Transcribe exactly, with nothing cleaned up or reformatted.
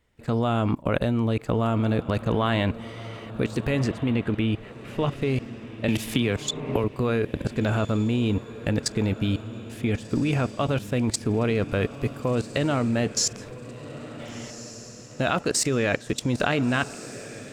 like a lamb, or in like a lamb and out like a lion, which depends. It's meaning it can be fluffy and fierce, or go out and it's going to have a mane and it's going to be fierce. But we have other things to worry about, because in our midst, now I've got celiac, which means I nat